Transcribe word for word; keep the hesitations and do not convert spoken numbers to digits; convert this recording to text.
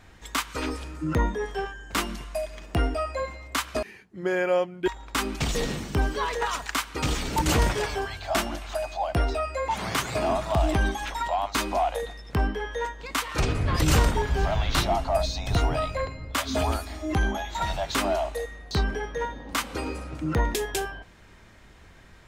Man, I'm dead. Recon ready for deployment. U A V online. Bomb spotted. Friendly Shock R C is ready. Nice work. Be ready for the next round.